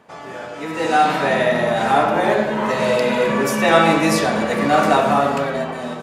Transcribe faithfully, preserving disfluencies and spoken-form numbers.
If they love uh, hardware, they will stay only in this channel. They cannot love hardware.